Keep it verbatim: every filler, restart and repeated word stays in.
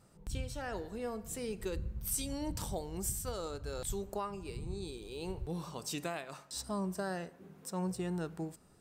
接下来我会用这个金铜色的珠光眼影，哇，好期待哦！上在中间的部分，